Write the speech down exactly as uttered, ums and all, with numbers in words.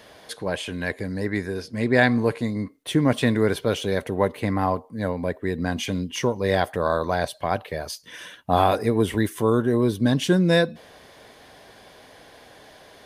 question, Nick, and maybe this, maybe I'm looking too much into it, especially after what came out, you know, like we had mentioned shortly after our last podcast. Uh, it was referred, it was mentioned that